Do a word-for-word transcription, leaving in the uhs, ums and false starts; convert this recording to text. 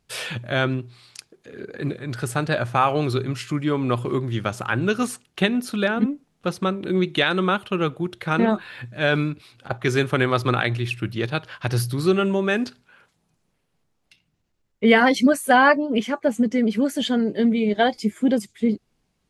Ähm, in, interessante Erfahrung, so im Studium noch irgendwie was anderes kennenzulernen, was man irgendwie gerne macht oder gut kann, Ja. ähm, abgesehen von dem, was man eigentlich studiert hat. Hattest du so einen Moment? Ja, ich muss sagen, ich habe das mit dem, ich wusste schon irgendwie relativ früh, dass ich Psy-